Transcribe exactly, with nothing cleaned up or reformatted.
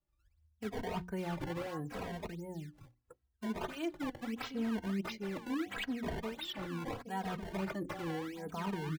exactly as it is, as it is. And pay attention into any sensations that are present here in your body.